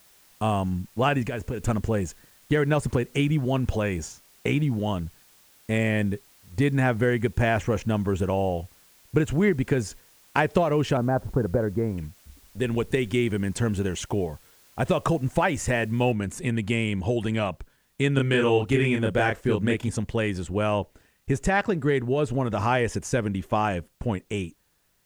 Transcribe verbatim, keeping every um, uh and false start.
Um, a lot of these guys played a ton of plays. Garrett Nelson played eighty-one plays, eighty-one, and didn't have very good pass rush numbers at all. But it's weird because I thought O'Shawn Mathis played a better game than what they gave him in terms of their score. I thought Colton Feist had moments in the game holding up in the middle, getting in the backfield, making some plays as well. His tackling grade was one of the highest at seventy-five point eight.